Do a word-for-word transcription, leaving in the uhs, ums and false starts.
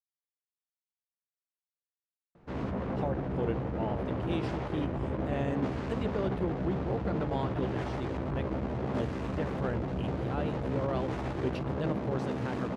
hard-coded authentication key, and then the ability to reprogram the module and actually connect them to a different A P I U R L, which then of course the hacker